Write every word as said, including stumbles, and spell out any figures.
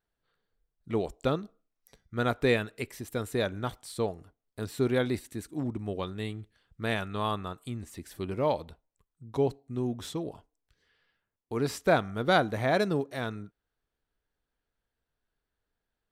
låten, men att det är en existentiell nattsång, en surrealistisk ordmålning med en och annan insiktsfull rad. Gott nog så. Och det stämmer väl, det här är nog en